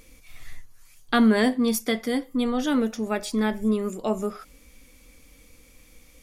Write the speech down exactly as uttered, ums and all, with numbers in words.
A my, niestety, nie możemy czuwać nad nim w owych